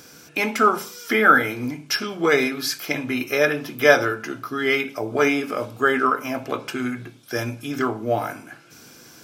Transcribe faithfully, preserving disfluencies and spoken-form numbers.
Interfering two waves can be added together to create a wave of greater amplitude than either one.